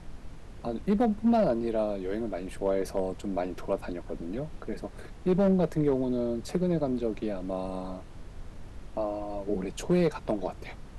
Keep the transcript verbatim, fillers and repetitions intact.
아, 일본뿐만 아니라 여행을 많이 좋아해서 좀 많이 돌아다녔거든요. 그래서 일본 같은 경우는 최근에 간 적이 아마 아, 올해 초에 갔던 것 같아요.